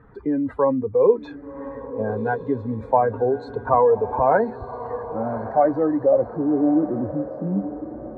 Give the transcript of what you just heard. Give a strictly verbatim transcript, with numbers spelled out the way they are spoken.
in from the boat, and that gives me five volts to power the Pi. Uh, the Pi's already got a cooler on it with a heat sink.